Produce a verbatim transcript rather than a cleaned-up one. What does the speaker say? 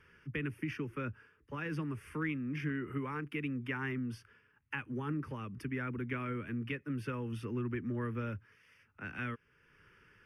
beneficial for players on the fringe who, who aren't getting games at one club to be able to go and get themselves a little bit more of a, a, a